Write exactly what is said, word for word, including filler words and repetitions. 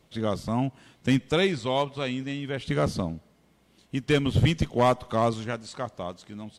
investigação, tem três óbitos ainda em investigação. E temos vinte e quatro casos já descartados, que não